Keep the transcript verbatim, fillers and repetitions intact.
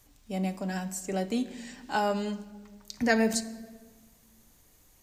jen jako náctiletý. Um, tam je